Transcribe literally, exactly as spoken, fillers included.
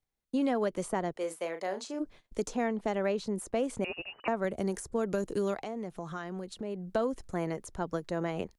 You know what the setup is there, don't you? The Terran Federation space navy discovered and explored both Uller and Niflheim, which made both planets public domain.